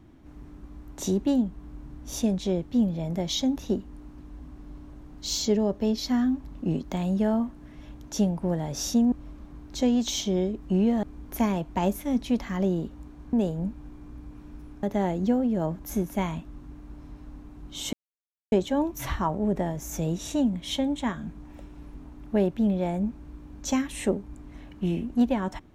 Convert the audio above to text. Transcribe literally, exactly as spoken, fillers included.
疾病限制病人的身体，失落、悲伤与担忧禁锢了心。这一池鱼儿在白色巨塔里灵的悠游自在，水水中草物的随性生长，为病人、家属与医疗团